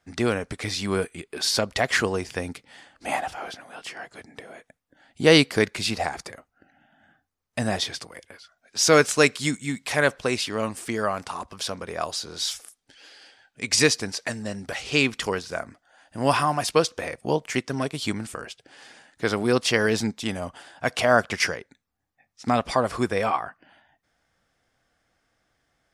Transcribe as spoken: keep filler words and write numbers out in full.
doing it because you uh, subtextually think, man, if I was in a wheelchair, I couldn't do it. Yeah, you could because you'd have to. And that's just the way it is. So it's like you, you kind of place your own fear on top of somebody else's existence and then behave towards them. And well, how am I supposed to behave? Well, treat them like a human first. Because a wheelchair isn't, you know, a character trait. It's not a part of who they are.